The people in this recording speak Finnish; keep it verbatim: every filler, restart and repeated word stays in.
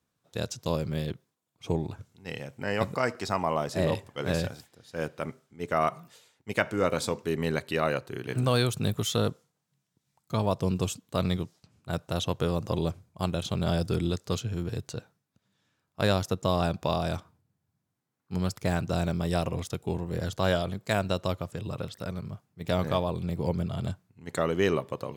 tiedät, se toimii sulle. Niin, että ne ei ole kaikki samanlaisia loppupelissä. Sitten se, että mikä, mikä pyörä sopii millekin ajotyylille. No just niin kuin se kava tuntuisi, tai niin kuin näyttää sopivan tolle Anderssonin ajotyylille tosi hyvin, että se ajaa sitä taaempaa ja mun mielestä kääntää enemmän jarruista kurvia ja sitä ajaa, niin kääntää takafillareista enemmän, mikä on niin. Kavalle niin kuin ominainen. Mikä oli Villapotolla